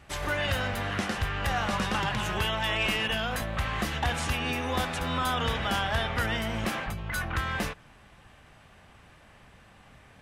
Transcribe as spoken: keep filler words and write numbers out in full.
Might as well hang it up and see what tomorrow might bring.